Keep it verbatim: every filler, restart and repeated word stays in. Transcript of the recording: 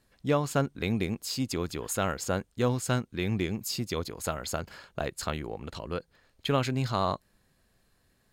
幺三零零七九九三二三幺三零零七九九三二三来参与我们的讨论。曲老师您好。